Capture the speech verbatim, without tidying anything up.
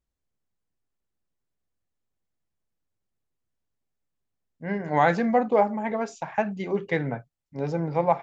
امم وعايزين برضو اهم حاجه بس حد يقول كلمه، لازم نطلع